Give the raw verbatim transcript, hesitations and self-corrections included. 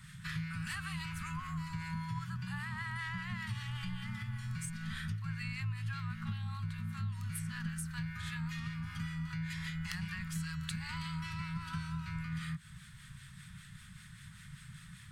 living through the past with the image of a clown to fill with satisfaction and accepting.